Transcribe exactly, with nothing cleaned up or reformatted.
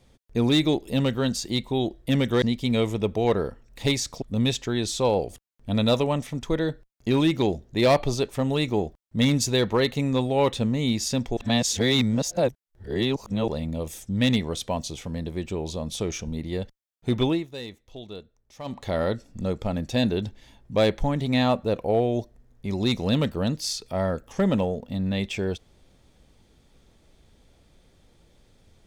Illegal immigrants equal immigrants sneaking over the border. Case cl- the mystery is solved. And another one from Twitter. Illegal, the opposite from legal, means they're breaking the law to me. Simple mass of many responses from individuals on social media who believe they've pulled a trump card, no pun intended, by pointing out that all illegal immigrants are criminal in nature.